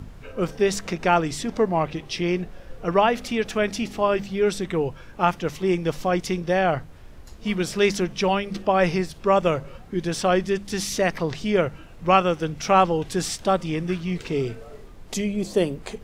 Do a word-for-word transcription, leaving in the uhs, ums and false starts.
of this Kigali supermarket chain arrived here twenty-five years ago after fleeing the fighting there. He was later joined by his brother, who decided to settle here rather than travel to study in the U K. Do you think